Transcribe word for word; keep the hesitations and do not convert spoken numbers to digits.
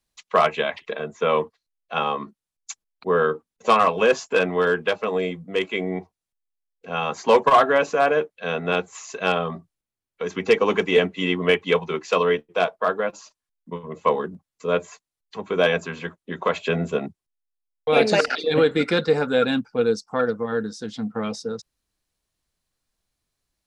project. And so um, we're it's on our list, and we're definitely making uh, slow progress at it. And that's um, as we take a look at the M P D, we might be able to accelerate that progress moving forward. So that's hopefully that answers your, your questions. And well, it, just, it would be good to have that input as part of our decision process.